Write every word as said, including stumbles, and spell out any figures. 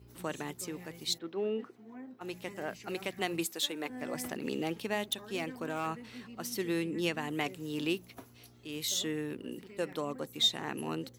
formációkat is tudunk, amiket, a, amiket nem biztos, hogy meg kell osztani mindenkivel, csak ilyenkor a, a szülő nyilván megnyílik, és ö, több dolgot is elmond.